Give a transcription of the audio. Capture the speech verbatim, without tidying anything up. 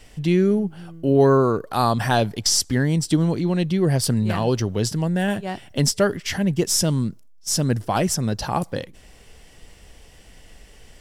do or um, have experience doing what you want to do or have some yeah. knowledge or wisdom on that yeah. and start trying to get some some advice on the topic.